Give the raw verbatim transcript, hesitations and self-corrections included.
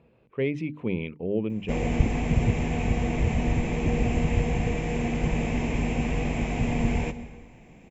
Crazy Queen, old and jealous.